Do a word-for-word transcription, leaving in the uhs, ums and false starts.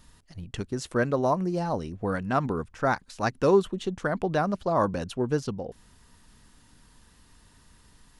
and he took his friend along the alley where a number of tracks like those which had trampled down the flower beds were visible.